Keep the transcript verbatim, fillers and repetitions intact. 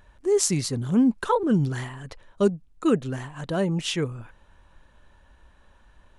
This is an uncommon lad, a good lad, I'm sure."